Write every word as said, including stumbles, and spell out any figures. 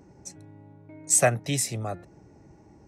Santísima